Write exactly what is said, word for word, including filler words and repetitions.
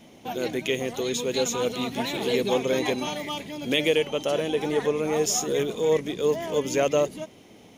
बिके हैं, तो इस वजह से अभी भी ये बोल रहे हैं कि महंगे रेट बता रहे हैं, लेकिन ये बोल रहे हैं इस और भी और ज़्यादा